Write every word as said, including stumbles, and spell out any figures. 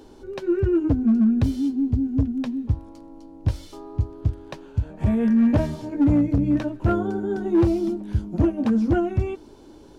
Ain't no need of crying when it's rain.